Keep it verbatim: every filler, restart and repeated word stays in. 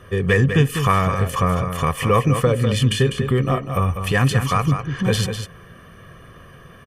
valpe fra, fra, fra flokken, før de ligesom selv begynder at fjerne sig fra dem. Altså,